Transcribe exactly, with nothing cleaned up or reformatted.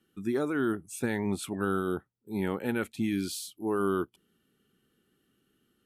The other things were, you know, N F Ts were